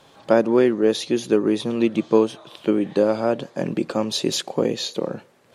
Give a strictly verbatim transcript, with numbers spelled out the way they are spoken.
Padway rescues the recently deposed Thuidahad and becomes his quaestor.